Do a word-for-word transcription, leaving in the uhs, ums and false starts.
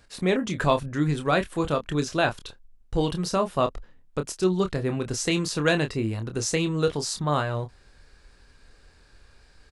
Smerdyakov drew his right foot up to his left, pulled himself up, but still looked at him with the same serenity and the same little smile.